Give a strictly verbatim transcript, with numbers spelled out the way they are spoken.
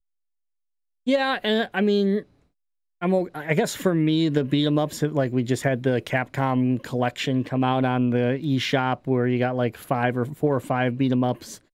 Yeah, and I mean, I'm. I guess for me, the beat 'em ups, like we just had the Capcom collection come out on the eShop, where you got like five or four or five beat 'em ups